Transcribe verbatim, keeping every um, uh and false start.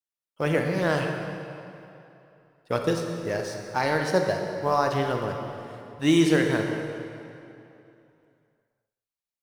Well, here, yeah. Do you want this? Yes. I already said that. Well, I changed my mind. These are kind of